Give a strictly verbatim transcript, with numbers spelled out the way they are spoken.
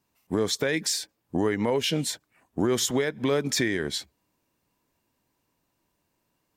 Real stakes, real emotions, real sweat, blood, and tears.